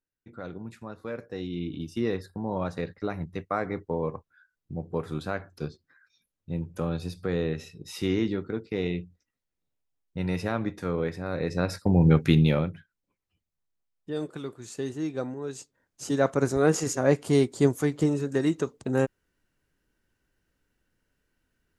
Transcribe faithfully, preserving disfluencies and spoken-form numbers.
algo mucho más fuerte y, y sí, es como hacer que la gente pague por, como por sus actos. Entonces, pues sí, yo creo que en ese ámbito esa, esa es como mi opinión. Y aunque lo que usted dice, digamos, si la persona se sabe que quién fue quien hizo el delito, pena